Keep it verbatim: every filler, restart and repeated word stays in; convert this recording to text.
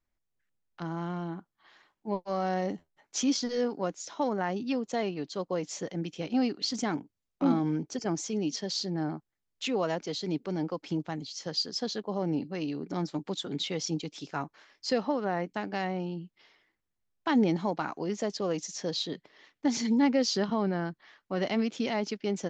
啊，我其实我后来又再有做过一次 M B T I，因为是这样，嗯嗯，这种心理测试呢，据我了解是你不能够频繁的去测试，测试过后你会有那种不准确性就提高，所以后来大概半年后吧，我又再做了一次测试，但是那个时候呢，我的 M B T I 就变成